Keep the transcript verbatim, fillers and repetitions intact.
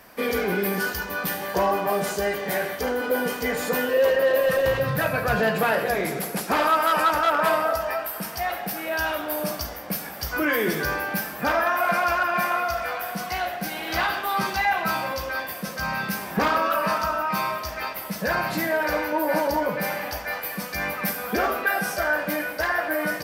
Com você que é tudo que sonhei. Canta com a gente, vai! E aí? Ah, eu te amo. Bri. Ah, eu te amo, meu amor. Ah, eu te amo.